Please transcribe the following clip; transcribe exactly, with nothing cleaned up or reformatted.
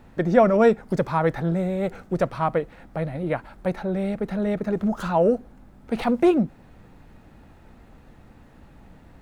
ไปเที่ยวนะเว้ยกูจะพาไปทะเลกูจะพาไปไปไหนอีกอะไปทะเลไปทะเลไปทะเลภูเขาไปแคมปิ้ง